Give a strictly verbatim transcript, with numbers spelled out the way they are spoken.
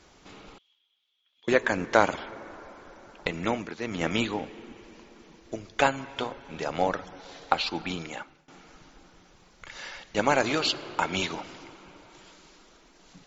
Voy a cantar en nombre de mi amigo un canto de amor a su viña. Llamar a Dios amigo.